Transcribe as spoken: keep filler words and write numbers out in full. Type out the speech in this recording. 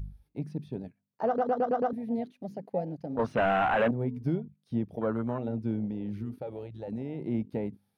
exceptionnel. Alors, alors, vu venir, tu penses à quoi notamment ? Je pense à Alan Wake deux, qui est probablement l'un de mes jeux favoris de l'année et qui a été